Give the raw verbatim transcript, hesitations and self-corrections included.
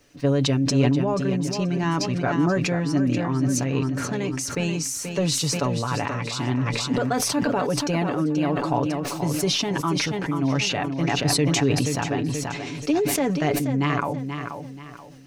VillageMD and Walgreens teaming up. We've got mergers in the on-site clinic space. There's just a lot of action. But let's talk about what Dan O'Neill called physician entrepreneurship in episode two eighty-seven. Dan said that now